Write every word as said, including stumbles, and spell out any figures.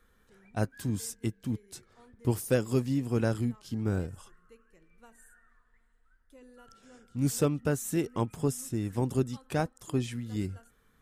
à tous et toutes, pour faire revivre la rue qui meurt. Nous sommes passés en procès vendredi quatre juillet.